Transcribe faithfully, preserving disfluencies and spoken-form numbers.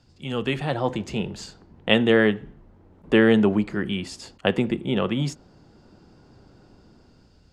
you know, they've had healthy teams, and they're they're in the weaker East. I think that, you know, the East